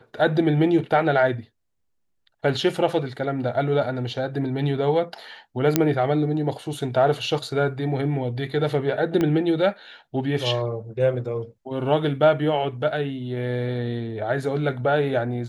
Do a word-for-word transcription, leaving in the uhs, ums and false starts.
تقدم المنيو بتاعنا العادي. فالشيف رفض الكلام ده، قال له لا انا مش هقدم المنيو دوت، ولازم يتعمل له منيو مخصوص. انت عارف الشخص ده قد ايه مهم وقد ايه كده، فبيقدم المنيو ده وبيفشل. اه جامد اوي. والراجل بقى بيقعد بقى ي... عايز اقول لك بقى يعني